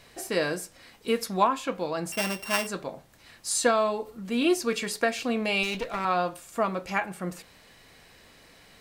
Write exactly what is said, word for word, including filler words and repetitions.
This is, it's washable and sanitizable. So these, which are specially made uh, from a patent from